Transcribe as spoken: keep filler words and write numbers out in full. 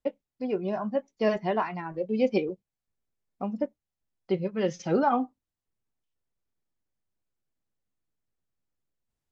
Ví dụ như ông thích chơi thể loại nào để tôi giới thiệu? Ông có thích tìm hiểu về lịch sử không?